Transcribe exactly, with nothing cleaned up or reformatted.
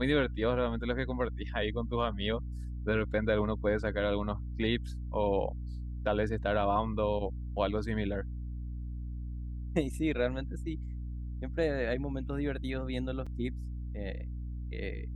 muy divertidos realmente los que compartís ahí con tus amigos. De repente alguno puede sacar algunos clips o tal vez está grabando o algo similar. Y sí, realmente sí. Siempre hay momentos divertidos viendo los clips eh, que